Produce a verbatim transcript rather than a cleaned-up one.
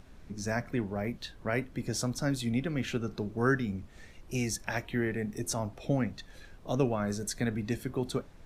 exactly right, right? Because sometimes you need to make sure that the wording is accurate and it's on point. Otherwise, it's going to be difficult to